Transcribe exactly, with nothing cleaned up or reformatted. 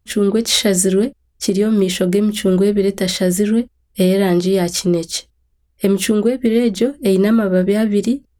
Ekicungwa ekishazirwe kiri omu maisho g'emicungwa ebiri etashazirwe ey'erangi ya kinekye. Emicungwa ebiri egyo eine amababi abiri